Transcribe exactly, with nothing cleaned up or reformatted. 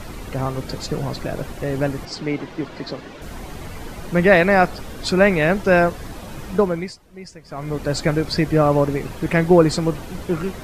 kan han nog sno hans kläder. Det är väldigt smidigt gjort liksom. Men grejen är att så länge inte de är mis- misstänksamma mot dig så kan du i princip göra vad du vill. Du kan gå liksom och